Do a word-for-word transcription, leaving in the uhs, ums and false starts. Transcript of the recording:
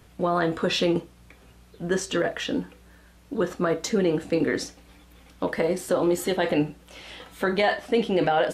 while I'm pushing this direction with my tuning fingers. Okay, so let me see if I can forget thinking about it.